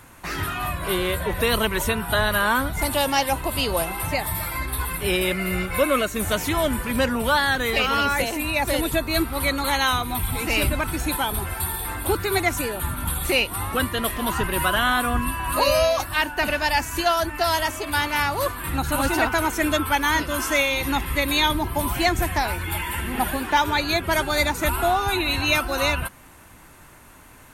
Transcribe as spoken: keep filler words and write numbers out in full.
Eh, ustedes representan a... Centro de Madres Copihue, ¿cierto? Eh, bueno, la sensación, primer lugar... Eh, Ay, sí, hace sí. mucho tiempo que no ganábamos y sí. siempre participamos. Justo y merecido. Sí. Cuéntenos cómo se prepararon. Uh, harta preparación toda la semana. Uh, Nosotros siempre estamos haciendo empanadas, entonces nos teníamos confianza esta vez. Nos juntamos ayer para poder hacer todo y hoy día poder